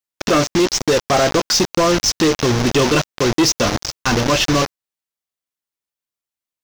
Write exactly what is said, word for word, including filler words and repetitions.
transmits the paradoxical state of the geographical distance and emotional